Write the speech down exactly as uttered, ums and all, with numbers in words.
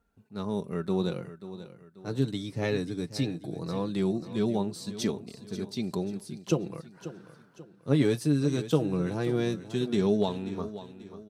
然后耳朵的耳朵的耳朵，他就离开了这个晋国，然后流流亡十九年。这个晋公子重耳，然后有一次这个重耳他因为就是流亡嘛，